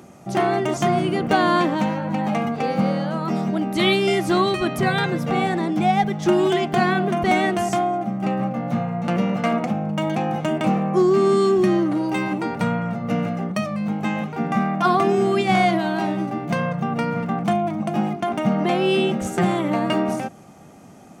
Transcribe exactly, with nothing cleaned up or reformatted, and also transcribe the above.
Time to say goodbye, yeah. When day is over, time is spent, I never truly climbed the fence. Ooh, oh yeah, makes sense.